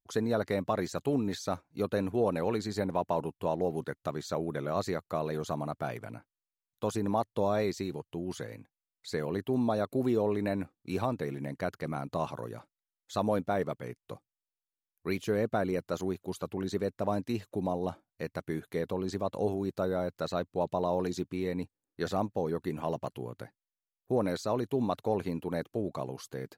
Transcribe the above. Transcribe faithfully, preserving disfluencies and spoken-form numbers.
sen jälkeen parissa tunnissa, joten huone olisi sen vapauduttua luovutettavissa uudelle asiakkaalle jo samana päivänä. Tosin mattoa ei siivottu usein. Se oli tumma ja kuviollinen, ihanteellinen kätkemään tahroja. Samoin päiväpeitto. Reacher epäili, että suihkusta tulisi vettä vain tihkumalla, että pyyhkeet olisivat ohuita ja että saippuapala olisi pieni ja shampoo jokin halpa tuote. Huoneessa oli tummat kolhintuneet puukalusteet,